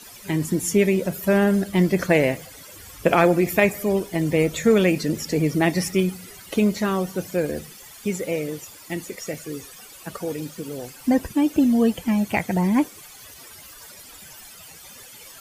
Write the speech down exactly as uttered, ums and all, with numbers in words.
and sincerely affirm and declare that I will be faithful and bear true allegiance to His Majesty, King Charles the Third, his heirs and successors, according to law.នឹកថ្មីទីមួយខែកក្កដា